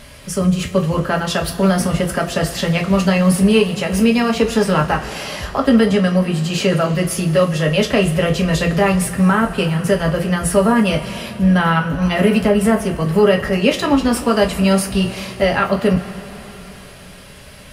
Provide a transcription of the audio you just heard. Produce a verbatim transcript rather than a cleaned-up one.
To są dziś podwórka, nasza wspólna sąsiedzka przestrzeń, jak można ją zmienić, jak zmieniała się przez lata. O tym będziemy mówić dziś w audycji Dobrze Mieszkaj i zdradzimy, że Gdańsk ma pieniądze na dofinansowanie, na rewitalizację podwórek. Jeszcze można składać wnioski, a o tym